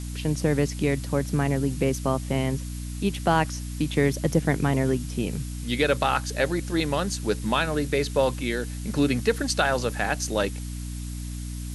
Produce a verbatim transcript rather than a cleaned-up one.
service geared towards minor league baseball fans. Each box features a different minor league team. You get a box every three months with minor league baseball gear, including different styles of hats like